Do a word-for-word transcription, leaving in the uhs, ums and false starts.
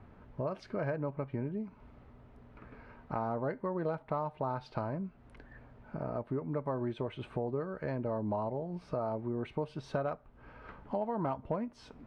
Well, let's go ahead and open up Unity. Uh, right where we left off last time, uh, if we opened up our resources folder and our models, uh, we were supposed to set up all of our mount points,